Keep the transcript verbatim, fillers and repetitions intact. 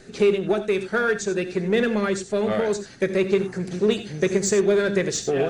What they've heard, so they can minimize phone calls, that they can complete, they can say whether or not they have a